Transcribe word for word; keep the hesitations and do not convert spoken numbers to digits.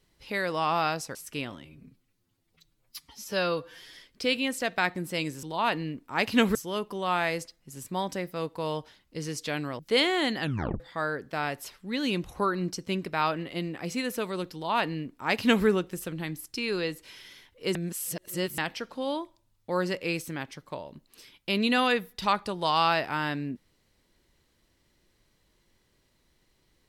hair loss or scaling. So taking a step back and saying, is this a lot? And I can over localized? Is this multifocal? Is this general? Then another part that's really important to think about, and, and I see this overlooked a lot, and I can overlook this sometimes too, is, is, is it symmetrical or is it asymmetrical? And, you know, I've talked a lot, um,